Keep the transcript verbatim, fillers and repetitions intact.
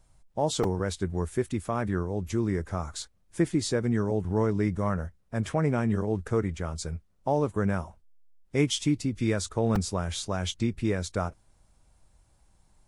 Also arrested were fifty-five-year-old Julia Cox, fifty-seven-year-old Roy Lee Garner, and twenty-nine-year-old Cody Johnson, all of Grinnell. H T T P S colon slash slash D P S dot